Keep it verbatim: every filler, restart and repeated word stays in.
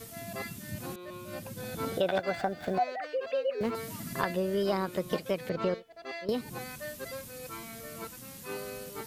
ये देखो संत अभी भी यहाँ पे क्रिकेट प्रतियोगिता